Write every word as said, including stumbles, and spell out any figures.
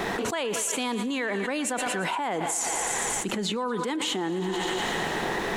place, stand near, and raise up your heads, because your redemption